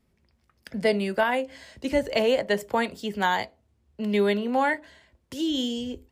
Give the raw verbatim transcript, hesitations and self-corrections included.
the new guy, because A, at this point, he's not new anymore. B,